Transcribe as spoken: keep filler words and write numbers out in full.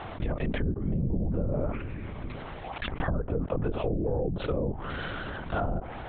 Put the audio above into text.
you know, intermingled uh, part of, of this whole world. So uh,